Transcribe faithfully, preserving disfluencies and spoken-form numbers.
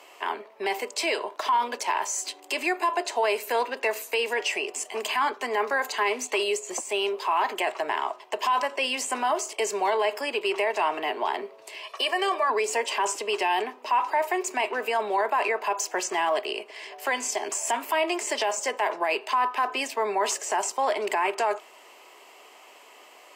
Method two, Kong test. Give your pup a toy filled with their favorite treats and count the number of times they use the same paw to get them out. The paw that they use the most is more likely to be their dominant one. Even though more research has to be done, paw preference might reveal more about your pup's personality. For instance, some findings suggested that right-pawed puppies were more successful in guide dog